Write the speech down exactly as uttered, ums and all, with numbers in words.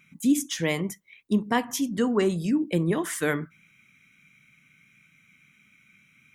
this trend impacted the way you and your firm